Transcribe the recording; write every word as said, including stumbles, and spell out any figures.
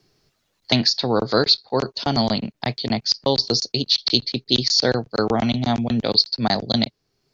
Thanks to reverse port tunneling, I can expose this H T T P server running on Windows to my Linux.